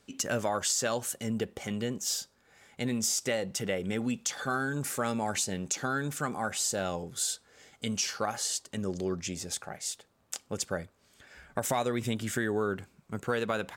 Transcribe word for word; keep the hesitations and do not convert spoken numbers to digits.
of our self-independence. And instead today, may we turn from our sin, turn from ourselves, and trust in the Lord Jesus Christ. Let's pray. Our Father, we thank you for your word. I pray that by the